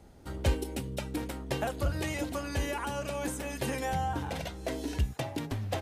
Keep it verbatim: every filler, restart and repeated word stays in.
طلي طلي عروستنا